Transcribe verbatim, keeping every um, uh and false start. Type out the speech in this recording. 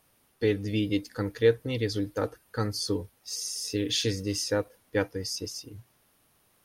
Предвидеть конкретный результат к концу шестьдесят пятой сессии.